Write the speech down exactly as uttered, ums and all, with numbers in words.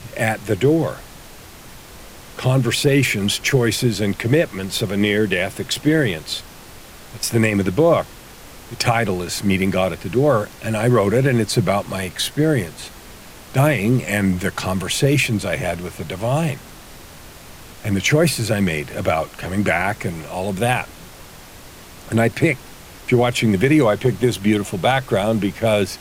at the door. Conversations, Choices, and Commitments of a Near-Death Experience. That's the name of the book. The title is Meeting God at the Door, and I wrote it, and it's about my experience dying and the conversations I had with the divine and the choices I made about coming back and all of that. And I picked, if you're watching the video, I picked this beautiful background because